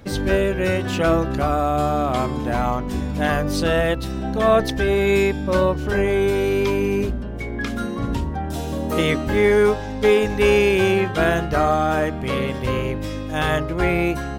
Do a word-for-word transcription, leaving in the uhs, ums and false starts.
Spirit shall come down and set God's people free. If you believe and I believe and we